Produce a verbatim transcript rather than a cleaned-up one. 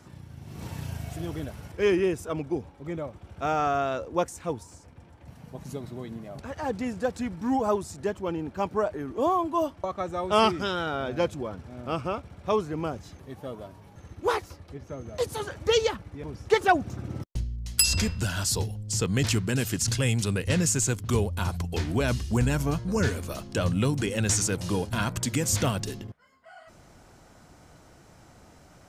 Sini ugenda? Eh yes, I'm go. Ugenda wa? Uh wax house. Wax house go nyini hapo. Ah this that brew house, that one in Kampala. Oh go. Workers house. Uh -huh, that one. Uh -huh. How's the match? eight thousand. What? eight thousand. eight thousand. There. Yes. Get out. Skip the hassle. Submit your benefits claims on the N S S F Go app or web whenever, wherever. Download the N S S F Go app to get started.